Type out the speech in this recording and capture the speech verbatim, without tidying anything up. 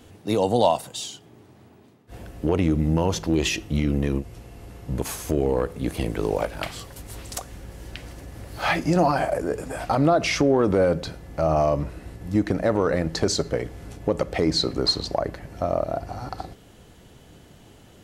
the Oval Office. What do you most wish you knew before you came to the White House? You know, I, I'm not sure that um, you can ever anticipate what the pace of this is like. Uh,